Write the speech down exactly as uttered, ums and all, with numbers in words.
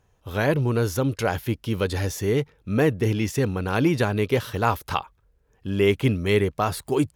غیر منظم ٹریفک کی وجہ سے میں دہلی سے منالی جانے کے خلاف تھا، لیکن میرے پاس کوئی